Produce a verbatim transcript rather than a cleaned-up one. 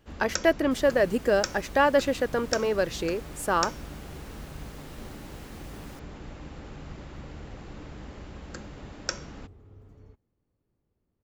अष्टत्रिंशदधिक अष्टादशशतं तमे वर्षे सा